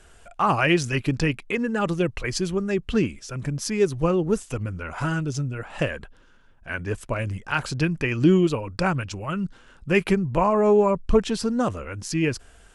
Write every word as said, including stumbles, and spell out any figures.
Eyes they can take in and out of their places when they please, and can see as well with them in their hand as in their head. And if by any accident they lose or damage one, they can borrow or purchase another, and see as